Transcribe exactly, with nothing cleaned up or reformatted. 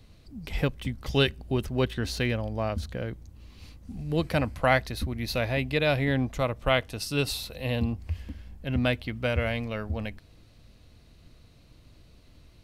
helped you click with what you're seeing on LiveScope? What kind of practice would you say, hey, get out here and try to practice this, and it'll make you a better angler when it